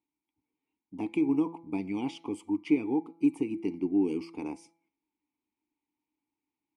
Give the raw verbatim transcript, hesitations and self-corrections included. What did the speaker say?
Dakigunok baino askoz gutxiagok hitz egiten dugu euskaraz.